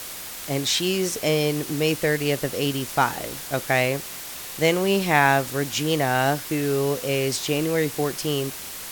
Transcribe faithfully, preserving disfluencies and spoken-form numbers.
and she's in May thirtieth of eighty-five, okay? Then we have Regina, who is January fourteenth